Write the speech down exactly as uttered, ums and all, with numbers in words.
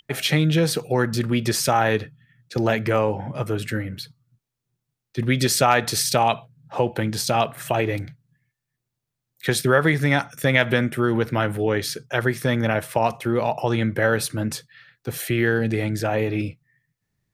life change us, or did we decide to let go of those dreams? Did we decide to stop hoping, to stop fighting? Because through everything thing I've been through with my voice, everything that I've fought through, all, all the embarrassment, the fear, the anxiety,